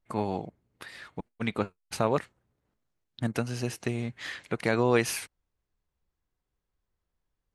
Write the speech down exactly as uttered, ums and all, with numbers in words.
único, único sabor. Entonces, este, lo que hago es